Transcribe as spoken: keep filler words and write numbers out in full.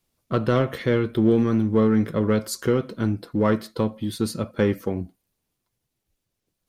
A darkhaired woman wearing a red skirt and white top uses a payphone.